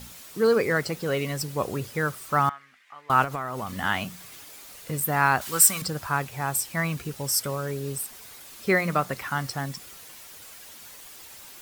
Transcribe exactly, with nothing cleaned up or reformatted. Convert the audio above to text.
really what you're articulating is what we hear from a lot of our alumni, is that listening to the podcast, hearing people's stories, hearing about the content,